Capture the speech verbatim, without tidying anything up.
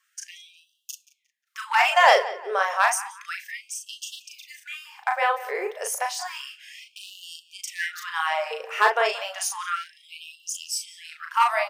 The way that my high school boyfriend sneaky did with me around food, especially in the times when I had my eating disorder and he was easily recovering